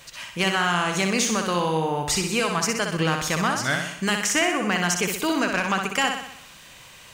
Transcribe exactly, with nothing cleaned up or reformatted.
για να γεμίσουμε το ψυγείο μας ή τα ντουλάπια μας, ναι. να ξέρουμε, να σκεφτούμε πραγματικά